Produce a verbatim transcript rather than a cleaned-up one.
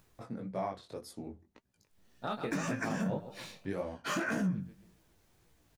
Sachen im Bad dazu. Ah, okay, das auch. Ja.